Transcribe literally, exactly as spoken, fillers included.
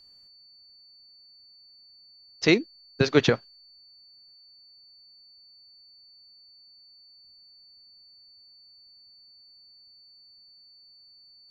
¿Sí? Te escucho.